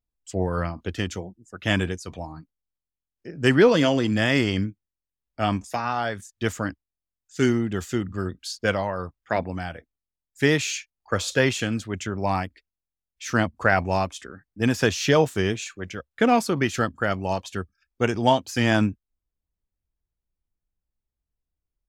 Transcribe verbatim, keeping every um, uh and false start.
for uh, potential for candidates applying. They really only name um, five different food or food groups that are problematic. Fish, crustaceans, which are like shrimp, crab, lobster. Then it says shellfish, which are, could also be shrimp, crab, lobster, but it lumps in